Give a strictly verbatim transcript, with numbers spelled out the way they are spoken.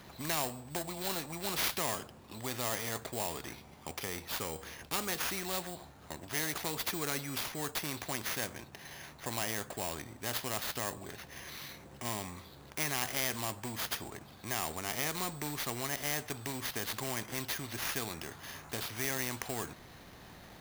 Now, but we want to we want to start with our air quality. Okay, so I'm at sea level, or very close to it. I use fourteen point seven for my air quality. That's what I start with. Um, and I add my boost to it. Now, when I add my boost, I want to add the boost that's going into the cylinder. That's very important.